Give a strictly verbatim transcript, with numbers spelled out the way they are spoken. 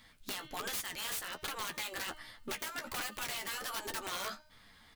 என் பொண்ணு சரியா சாப்பிட மாட்டேங்கிறா. விட்டமின் குறைபாடு ஏதாவது வந்துடுமா?